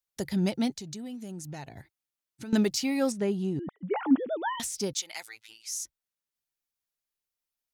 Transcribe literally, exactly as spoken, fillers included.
the commitment to doing things better. From the materials they use, down to the last stitch in every piece.